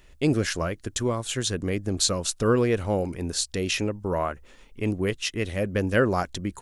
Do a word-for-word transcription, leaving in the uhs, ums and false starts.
English-like, the two officers had made themselves thoroughly at home in the station abroad, in which it had been their lot to be